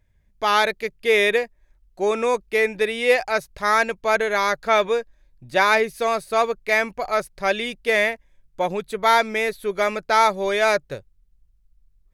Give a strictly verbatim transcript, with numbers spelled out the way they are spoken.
Park केर कोनो केन्द्रीय स्थानपर राखब जाहिसँ सभ कैम्पस्थलीकेँ पहुँचबामे सुगमता होयत।